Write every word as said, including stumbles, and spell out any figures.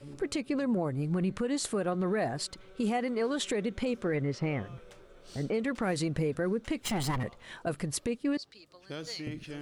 particular morning, when he put his foot on the rest, he had an illustrated paper in his hand. An enterprising paper with pictures in it of conspicuous people and things.